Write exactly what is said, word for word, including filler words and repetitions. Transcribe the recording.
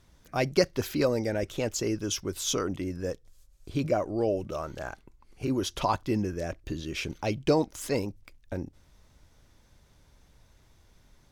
I get the feeling, and I can't say this with certainty, that he got rolled on that. He was talked into that position. I don't think, and